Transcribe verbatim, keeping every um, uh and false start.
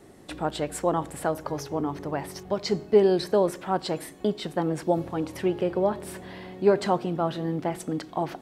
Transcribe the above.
Projects, one off the south coast, one off the west. But to build those projects, each of them is one point three gigawatts. You're talking about an investment of